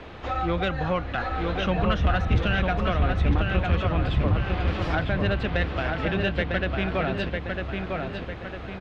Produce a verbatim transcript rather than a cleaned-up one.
ইয়োগের বহরটা সম্পূর্ণ স্বরাজ ক্রিস্টানের কাজ করা হয়েছে মাত্র ছয়শো পঞ্চাশ টাকা। আর কাজের হচ্ছে ব্যাকপ্যাড, এটাতে ব্যাকপ্যাডে প্রিন্ট করা আছে, ব্যাকপ্যাডে প্রিন্ট করা আছে।